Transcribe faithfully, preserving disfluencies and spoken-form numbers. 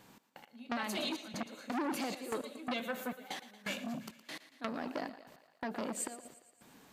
That's what you should do. You never forget her name. Oh my god. Okay, so